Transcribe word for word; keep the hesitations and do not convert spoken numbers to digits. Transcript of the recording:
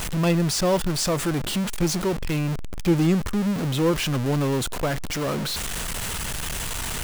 He might himself have suffered acute physical pain through the imprudent absorption of one of those quack drugs.